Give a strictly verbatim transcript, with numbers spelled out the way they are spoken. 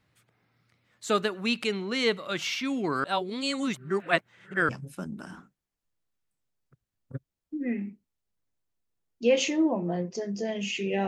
so that we can live assured. 养分吧。嗯，也许我们真正需要